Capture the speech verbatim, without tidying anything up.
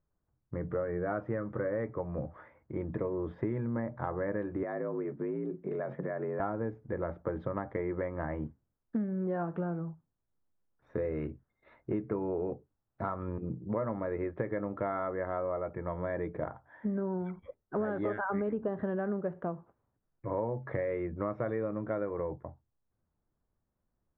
Mi prioridad siempre es como introducirme a ver el diario vivir y las realidades de las personas que viven ahí. Mm, ya, claro. Sí. Y tú, am, bueno, me dijiste que nunca has viajado a Latinoamérica. No. Ah, bueno, o Allá, sea, América en general nunca he estado. ok, no has salido nunca de Europa.